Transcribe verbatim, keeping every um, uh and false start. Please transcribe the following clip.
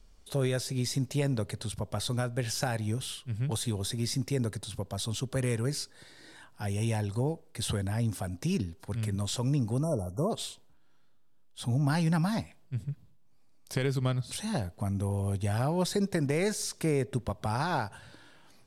todavía seguís sintiendo que tus papás son adversarios, uh-huh. o si vos seguís sintiendo que tus papás son superhéroes, ahí hay algo que suena infantil, porque uh-huh. no son ninguna de las dos. Son un mae y una mae. Uh-huh. Seres humanos. O sea, cuando ya vos entendés que tu papá